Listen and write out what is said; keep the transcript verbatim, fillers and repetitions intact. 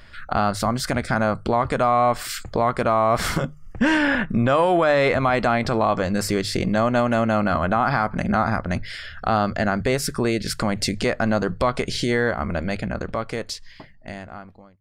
Uh, so I'm just gonna kind of block it off, block it off. No way am I dying to lava in this U H C. No, no, no, no, no. Not happening, not happening. Um, and I'm basically just going to get another bucket here. I'm going to make another bucket, and I'm going